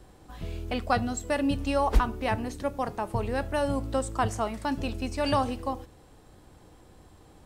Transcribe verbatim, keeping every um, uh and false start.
el cual nos permitió ampliar nuestro portafolio de productos calzado infantil fisiológico